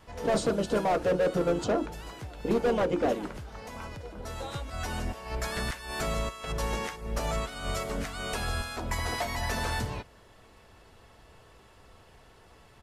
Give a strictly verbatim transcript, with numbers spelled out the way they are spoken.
First सेमिस्टरमा अध्ययनरत हुनुहुन्छ rhythm अधिकारी।